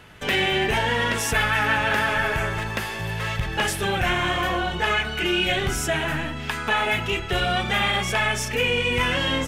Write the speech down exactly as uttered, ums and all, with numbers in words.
Esperança, pastoral da criança, para que todas as crianças